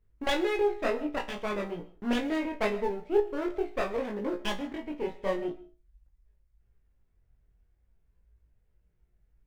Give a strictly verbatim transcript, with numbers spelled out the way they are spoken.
మన్నాడు సంగీత అకాడమీ మన్నాడు పరిగణించి పూర్తి సంగ్రహమును అభివృద్ధి చేస్తోంది.